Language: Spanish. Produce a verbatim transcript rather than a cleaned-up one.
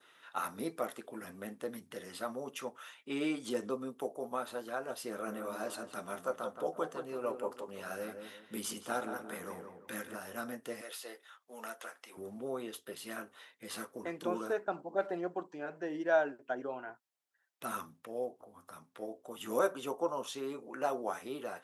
A mí particularmente me interesa mucho y yéndome un poco más allá, la Sierra Nevada de Santa Marta tampoco he tenido la oportunidad de visitarla, pero verdaderamente ejerce un atractivo muy especial esa cultura. Entonces tampoco has tenido oportunidad de ir al Tayrona. Tampoco, tampoco. Yo, he- yo conocí La Guajira